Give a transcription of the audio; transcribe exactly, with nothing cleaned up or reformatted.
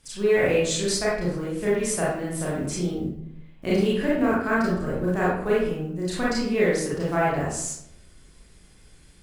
We are aged respectively thirty-seven and seventeen, and he could not contemplate without quaking the twenty years that divide us.